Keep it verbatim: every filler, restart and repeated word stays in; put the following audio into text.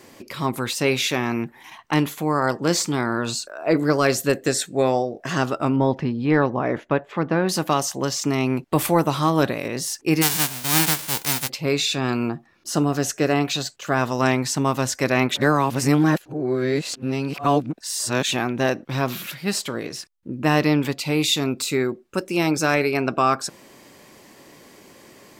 conversation. And for our listeners, I realize that this will have a multi-year life, but for those of us listening before the holidays, it is a wonderful invitation. Some of us get anxious traveling. Some of us get anxious. There are listening session that have histories. That invitation to put the anxiety in the box